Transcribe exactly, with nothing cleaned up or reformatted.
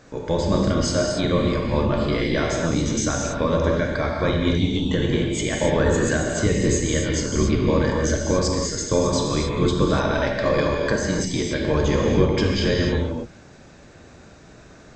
Posmatramo sa ironijom, odmah je jasno iz samih podataka kakva im je i inteligencija. Ovo je zezancija gde se jedan sa drugim bore za koske sa stola svojih gospodara, rekao je on. Kasinski je takođe ogorčen željom